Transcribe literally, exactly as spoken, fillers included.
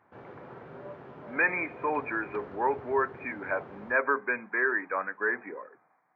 Many soldiers of World War Two have never been buried on a graveyard.